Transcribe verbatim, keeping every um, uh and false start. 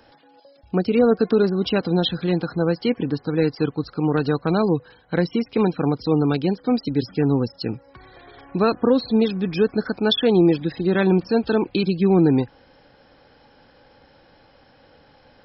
Материалы, которые звучат в наших лентах новостей, предоставляются Иркутскому радиоканалу российским информационным агентством «Сибирские новости». Вопрос межбюджетных отношений между федеральным центром и регионами.